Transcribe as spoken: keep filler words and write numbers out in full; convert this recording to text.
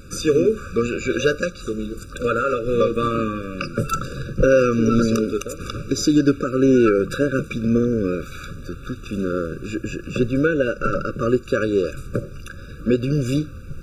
Siro, bon, j'attaque au milieu. Voilà, alors euh, ben, euh, essayez de parler euh, très rapidement euh, de toute une... Euh, j'ai du mal à, à, à parler de carrière, mais d'une vie